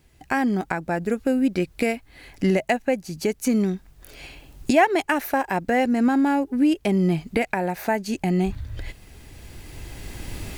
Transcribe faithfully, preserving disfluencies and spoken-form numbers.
anɔ agbadroƒe wuiɖeke le eƒe dzidzeti nu. Yame afa abe memama wuiene ɖe alafadzi ene.